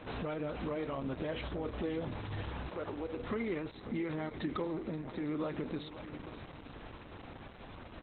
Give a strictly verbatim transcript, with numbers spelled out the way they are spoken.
right at, right on the dashboard there. But with the Prius, you have to go into like a display.